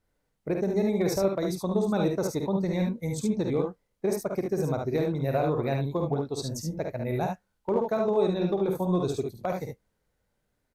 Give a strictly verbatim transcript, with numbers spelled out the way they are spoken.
Pretendían ingresar al país con dos maletas que contenían en su interior tres paquetes de material mineral orgánico envueltos en cinta canela, colocado en el doble fondo de su equipaje.